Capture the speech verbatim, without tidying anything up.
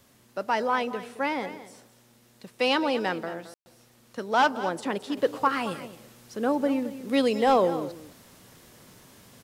but by lying to friends, to family members, to loved ones, trying to keep it quiet so nobody really knows.